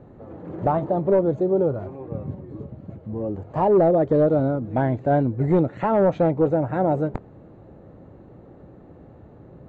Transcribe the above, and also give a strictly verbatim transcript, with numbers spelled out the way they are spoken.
Bankdan pul olib bersak bo'laveradi. Bo'ldi. Tanlab akalar ana bankdan bugun hamma mashinani ko'rsam hammasi